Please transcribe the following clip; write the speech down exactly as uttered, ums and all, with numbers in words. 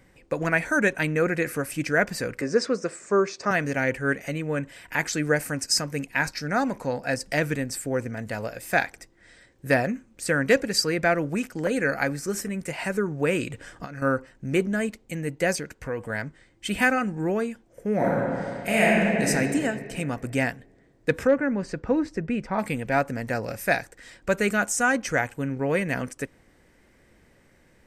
But when I heard it, I noted it for a future episode, because this was the first time that I had heard anyone actually reference something astronomical as evidence for the Mandela effect. Then, serendipitously, about a week later, I was listening to Heather Wade on her Midnight in the Desert program. She had on Roy Horn, and this idea came up again. The program was supposed to be talking about the Mandela effect, but they got sidetracked when Roy announced that